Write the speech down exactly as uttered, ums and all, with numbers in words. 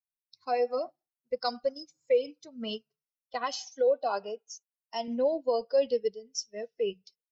However, the company failed to make cash flow targets and no worker dividends were paid.